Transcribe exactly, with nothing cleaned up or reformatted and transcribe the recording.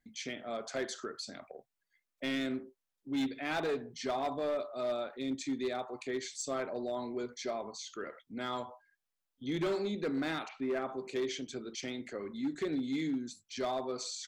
uh, TypeScript sample. And we've added Java uh, into the application side along with JavaScript. Now, you don't need to match the application to the chain code. You can use JavaScript